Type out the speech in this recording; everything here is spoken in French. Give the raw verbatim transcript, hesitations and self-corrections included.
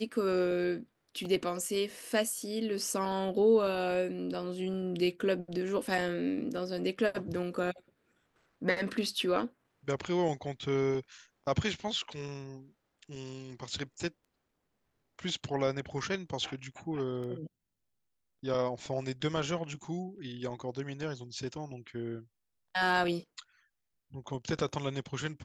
dit que tu dépensais facile cent euros euh, dans une des clubs de jour, enfin dans un des clubs, donc euh, même plus, tu vois. Mais après, ouais, on compte. euh, Après, je pense qu'on on partirait peut-être plus pour l'année prochaine parce que du coup, euh, il y a... enfin, on est deux majeurs du coup, et il y a encore deux mineurs, ils ont dix-sept ans, donc, euh, Ah oui. donc on va peut-être attendre l'année prochaine